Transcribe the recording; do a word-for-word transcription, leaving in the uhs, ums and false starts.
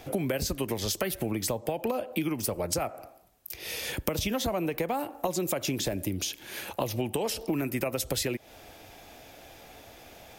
Conversa a tots els espais públics del poble i grups de WhatsApp. Per si no saben de què va, els en faig cinc cèntims. Els Voltors, una entitat especialitzada